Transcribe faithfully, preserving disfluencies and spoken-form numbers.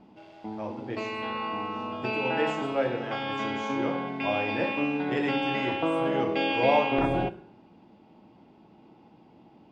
Kaldı beş yüz lira. Peki o beş yüz lirayla ne yapmaya çalışıyor aile? Elektriği, suyu, doğalgazı